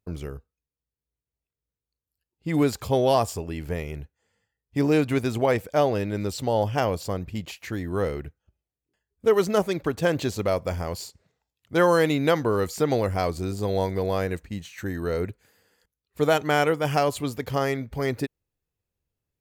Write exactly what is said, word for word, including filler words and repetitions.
her. He was colossally vain. He lived with his wife Ellen in the small house on Peachtree Road. There was nothing pretentious about the house. There were any number of similar houses along the line of Peachtree Road. For that matter, the house was the kind planted